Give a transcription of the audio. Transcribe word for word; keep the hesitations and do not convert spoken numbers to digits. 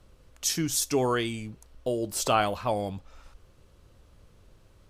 two-story, old-style home.